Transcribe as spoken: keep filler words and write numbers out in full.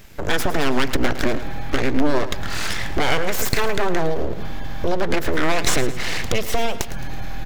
That's one thing I liked about the, the book. And this is kind of going to go a little bit different direction. Do you think